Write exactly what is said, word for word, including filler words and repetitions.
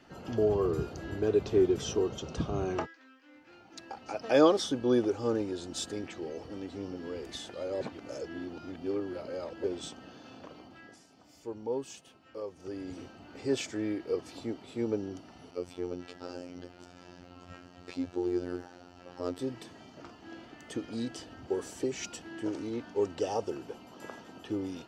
more meditative sorts of time. I, I honestly believe that hunting is instinctual in the human race. I often really out because for most of the history of hu human of humankind, people either hunted to eat, or fished to eat, or gathered to eat.